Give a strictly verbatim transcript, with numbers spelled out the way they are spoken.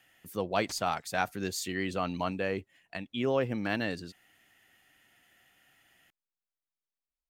the White Sox after this series on Monday, and Eloy Jimenez is